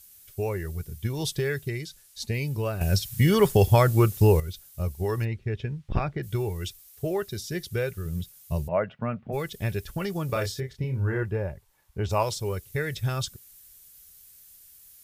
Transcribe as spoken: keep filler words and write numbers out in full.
Foyer with a dual staircase, stained glass, beautiful hardwood floors, a gourmet kitchen, pocket doors, four to six bedrooms, a large front porch, and a twenty-one by sixteen rear deck. There's also a carriage house